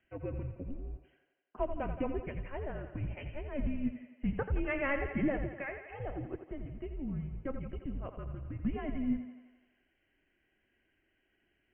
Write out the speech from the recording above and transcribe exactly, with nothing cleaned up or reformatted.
Và mình cũng không nằm trong cái trạng thái là bị hạn kháng i đê, thì tất nhiên a i nó chỉ là một cái khá là hữu ích cho những cái người trong những cái trường hợp mà mình bị bí i đê.